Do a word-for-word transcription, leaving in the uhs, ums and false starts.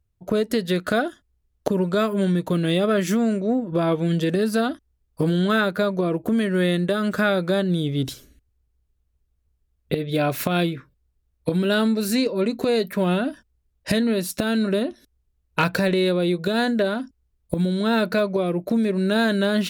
Okwetegyeka kuruga omu mikono y'abajungu ba bungyereza omu mwaka gwa rukumi rwenda nkaaga n'ibiri. Ebyafaayo: omulambuzi orikwetwa Henry Stanley akareeba Uganda omu mwaka gwa rukumi runaana